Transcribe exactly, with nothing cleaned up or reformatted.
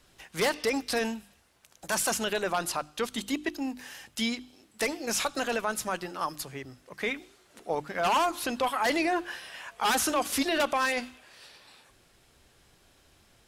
Wer denkt denn, dass das eine Relevanz hat? Dürfte ich die bitten, die denken, es hat eine Relevanz, mal den Arm zu heben? Okay? Okay. Ja, es sind doch einige, aber es sind auch viele dabei.